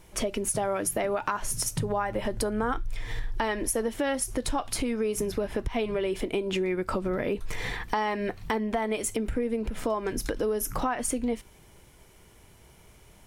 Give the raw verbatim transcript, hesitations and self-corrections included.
taken steroids, they were asked as to why they had done that. Um, so the first, the top two reasons were for pain relief and injury recovery, um, and then it's improving performance, but there was quite a significant